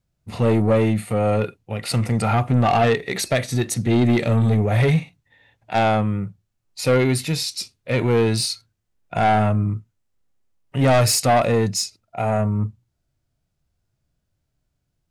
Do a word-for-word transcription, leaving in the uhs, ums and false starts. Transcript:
play way for like something to happen that I expected it to be the only way. Um, so it was just it was um, yeah. I started um,